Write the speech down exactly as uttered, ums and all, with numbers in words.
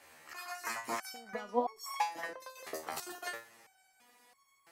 Doubles.